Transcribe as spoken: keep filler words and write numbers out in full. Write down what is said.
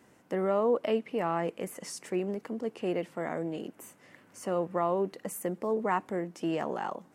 The Row A P I is extremely complicated for our needs, so wrote a simple wrapper D L L.